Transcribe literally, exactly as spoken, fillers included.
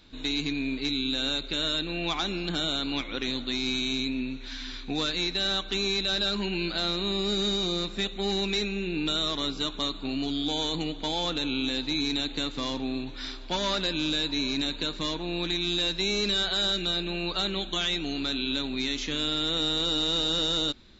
بهم إلا كانوا عنها معرضين وإذا قيل لهم أنفقوا مما رزقكم الله قال الذين كفروا قال الذين كفروا للذين آمنوا أنطعم من لو يشاء